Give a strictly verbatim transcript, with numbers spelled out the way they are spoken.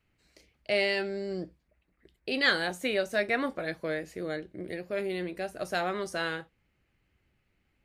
Eh, y nada, sí, o sea, quedamos para el jueves igual. El jueves viene a mi casa, o sea, vamos a...